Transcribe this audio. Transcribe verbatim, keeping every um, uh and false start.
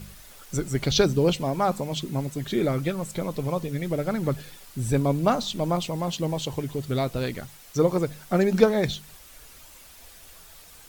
זה, זה קשה, זה דורש מאמץ, ממש מאמץ רגשי, לארגן מסקנות, תובנות, עניינים, בלגנים, אבל זה ממש, ממש, ממש לא מה שיכול לקרות בלהט הרגע. זה לא כזה, אני מתגרש.